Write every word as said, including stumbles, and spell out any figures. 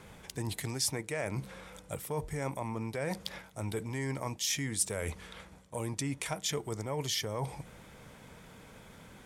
Then you can listen again at four p.m. on Monday and at noon on Tuesday, or indeed catch up with an older show